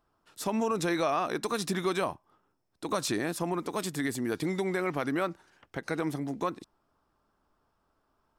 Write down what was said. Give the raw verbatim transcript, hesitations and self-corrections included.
선물은 저희가 똑같이 드릴 거죠? 똑같이 선물은 똑같이 드리겠습니다. 딩동댕을 받으면 백화점 상품권